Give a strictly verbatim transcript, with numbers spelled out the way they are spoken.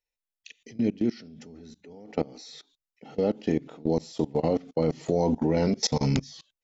In addition to his daughters, Hurtig was survived by four grandsons.